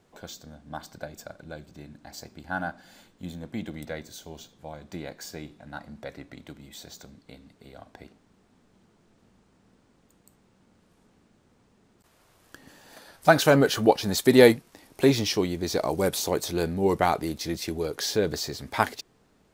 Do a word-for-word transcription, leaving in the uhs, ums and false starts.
customer master data loaded in S A P HANA using a B W data source via D X C and that embedded B W system in E R P. Thanks very much for watching this video. Please ensure you visit our website to learn more about the AgilityWorks services and packages.